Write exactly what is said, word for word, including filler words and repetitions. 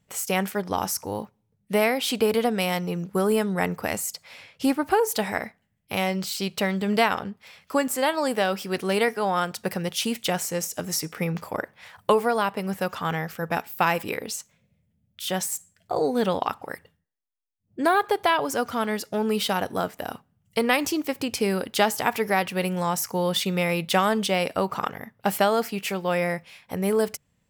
the Stanford Law School. There, she dated a man named William Rehnquist. He proposed to her, and she turned him down. Coincidentally, though, he would later go on to become the Chief Justice of the Supreme Court, overlapping with O'Connor for about five years. Just a little awkward. Not that that was O'Connor's only shot at love, though. In nineteen fifty-two, just after graduating law school, she married John J. O'Connor, a fellow future lawyer, and they lived